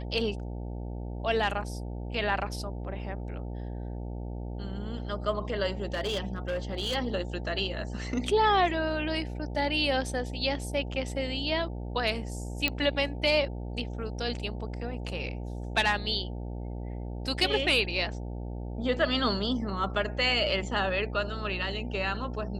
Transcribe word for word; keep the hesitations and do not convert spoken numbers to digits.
el o la raz- que la razón, por ejemplo. Mm, no, como que lo disfrutarías, no aprovecharías y lo disfrutarías. Claro, lo disfrutaría, o sea, si ya sé que ese día, pues simplemente disfruto el tiempo que me quede. Para mí. ¿Tú qué Sí. preferirías? Yo también lo mismo, aparte el saber cuándo morirá alguien que amo, pues